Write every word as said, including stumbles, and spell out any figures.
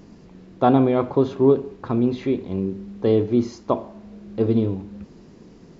Tanah Merah Coast Road Cumming Street and Tavistock Avenue